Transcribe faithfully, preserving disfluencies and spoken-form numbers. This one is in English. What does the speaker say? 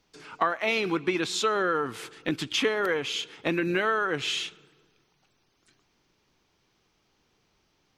Our aim would be to serve and to cherish and to nourish